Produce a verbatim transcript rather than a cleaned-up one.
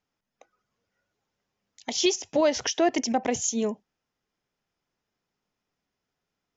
очисть поиск что это тебя просил